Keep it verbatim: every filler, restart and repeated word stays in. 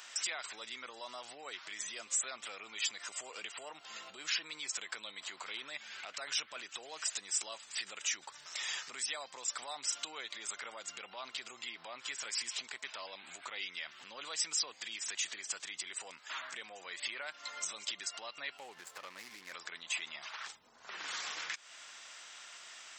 В гостях Владимир Лановой, президент Центра рыночных реформ, бывший министр экономики Украины, а также политолог Станислав Федорчук. Друзья, вопрос к вам. Стоит ли закрывать Сбербанк и другие банки с российским капиталом в Украине? ноль восемьсот триста четыреста три телефон прямого эфира. Звонки бесплатные по обе стороны линии разграничения.